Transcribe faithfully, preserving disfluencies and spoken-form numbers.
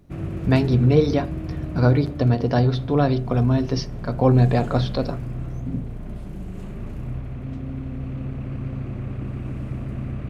Mängime nelja, aga üritame teda just tulevikule mõeldes ka kolme peal kasutada.